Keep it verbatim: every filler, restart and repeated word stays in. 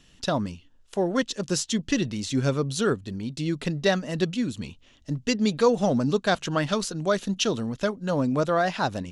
Tell me, for which of the stupidities you have observed in me do you condemn and abuse me, and bid me go home and look after my house and wife and children without knowing whether I have any?